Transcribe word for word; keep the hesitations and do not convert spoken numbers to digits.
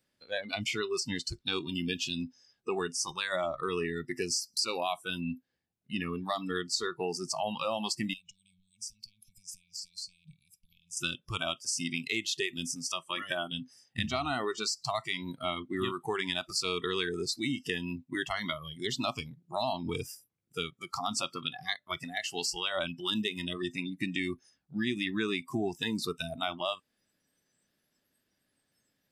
I'm sure listeners took note when you mentioned the word Solera earlier, because so often, you know, in rum nerd circles, it's al- it almost can be a dirty word sometimes because they associate it with brands that put out deceiving age statements and stuff like right. that. And and John and I were just talking, uh, we were yep. recording an episode earlier this week, and we were talking about, like, there's nothing wrong with the, the concept of an act, like an actual Solera and blending and everything. You can do really, really cool things with that. And I love